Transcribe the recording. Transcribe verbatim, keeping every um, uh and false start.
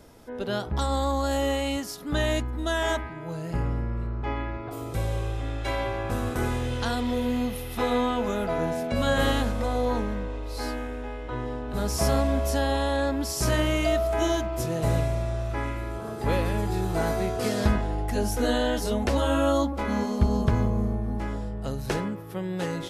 but I always make my way. I move forward with my hopes, and I sometimes save the day. Where do I begin? 'Cause there's a whirlpool of information.